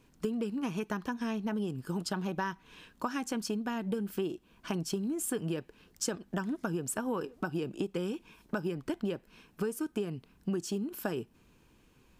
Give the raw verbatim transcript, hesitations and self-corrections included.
Tính đến ngày hai mươi tám tháng hai năm hai nghìn không trăm hai mươi ba, có hai trăm chín mươi ba đơn vị hành chính sự nghiệp chậm đóng bảo hiểm xã hội, bảo hiểm y tế, bảo hiểm thất nghiệp với số tiền mười chín phẩy